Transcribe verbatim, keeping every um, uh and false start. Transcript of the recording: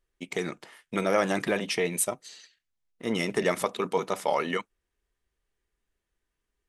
che non, non aveva neanche la licenza, e niente, gli hanno fatto il portafoglio.